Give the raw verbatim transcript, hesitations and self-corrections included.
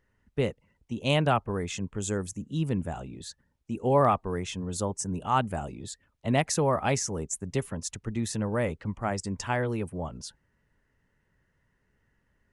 bit. The AND operation preserves the even values. The OR operation results in the odd values. An X O R isolates the difference to produce an array comprised entirely of ones.